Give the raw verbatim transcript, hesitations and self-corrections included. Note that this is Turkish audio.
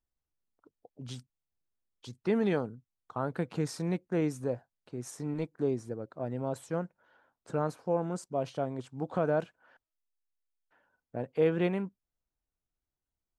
Cid- ciddi mi diyorsun? Kanka kesinlikle izle. Kesinlikle izle bak, animasyon Transformers başlangıç bu kadar. Yani evrenin